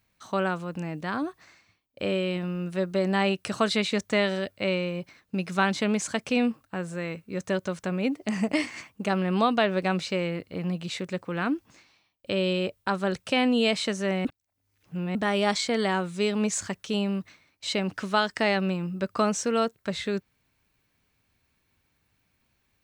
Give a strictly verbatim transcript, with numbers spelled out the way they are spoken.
יכול לעבוד נהדר. ובעיניי, ככל שיש יותר מגוון של משחקים, אז יותר טוב תמיד, גם למובייל וגם שנגישות לכולם. אבל כן יש איזה בעיה של להעביר משחקים שהם כבר קיימים בקונסולות, פשוט